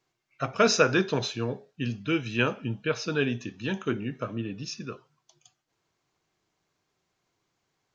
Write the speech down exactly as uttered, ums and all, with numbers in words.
Après sa détention, il devient une personnalité bien connue parmi les dissidents.